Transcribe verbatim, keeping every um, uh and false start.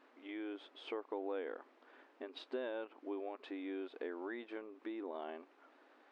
use circle layer. Instead, we want to use a region beeline